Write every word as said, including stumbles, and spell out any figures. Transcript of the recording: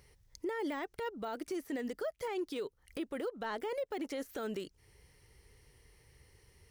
నా laptop బాగుచేసినందుకు thank you. ఇప్పుడు బాగానే పనిచేస్తోంది.